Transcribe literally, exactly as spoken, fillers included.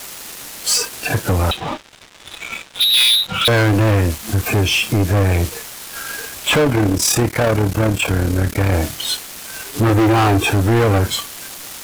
Tekala. Serenade, the fish evade. Children seek out adventure in their games, moving on to real exploration.